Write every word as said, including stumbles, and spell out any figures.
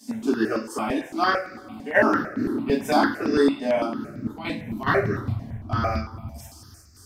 into the hillside. It's not barren. It's actually uh, quite vibrant. Uh,